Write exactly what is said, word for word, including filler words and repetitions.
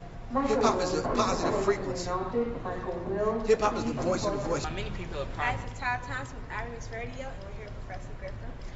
Hip hop is a positive frequency. Hip hop is the voice of the voice. Many people are. Guys, it's Todd Thompson with Iris Radio, and we're here with Professor Griffin.